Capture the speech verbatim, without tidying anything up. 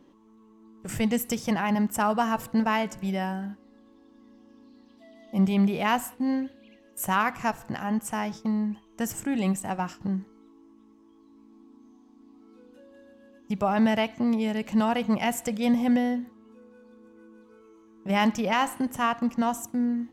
Du findest dich in einem zauberhaften Wald wieder, in dem die ersten zaghaften Anzeichen des Frühlings erwachen. Die Bäume recken ihre knorrigen Äste gen Himmel, während die ersten zarten Knospen